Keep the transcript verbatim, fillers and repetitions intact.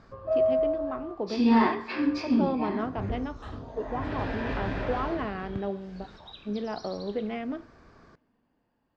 Chị thấy cái nước mắm của bên Thái 지하 nó thơm mà nó 삼 층입니다. cảm thấy nó không bị quá ngọt, à, quá là nồng, và như là ở Việt Nam á.